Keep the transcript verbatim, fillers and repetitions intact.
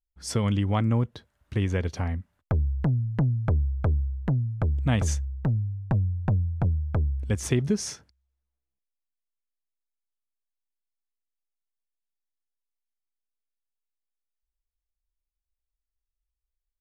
so only one note plays at a time. Nice. Let's save this.